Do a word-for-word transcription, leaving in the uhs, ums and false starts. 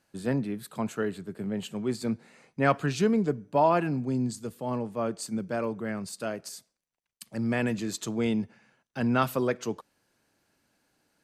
Representatives, contrary to the conventional wisdom. Now, presuming that Biden wins the final votes in the battleground states and manages to win enough electoral